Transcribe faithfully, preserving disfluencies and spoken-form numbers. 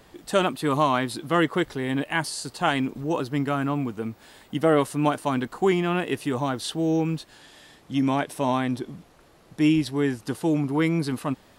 turn up to your hives very quickly and ascertain what has been going on with them. You very often might find a queen on it if your hive swarmed. You might find bees with deformed wings in front.